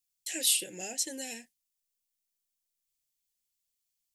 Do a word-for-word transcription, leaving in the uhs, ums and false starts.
下雪吗？现在？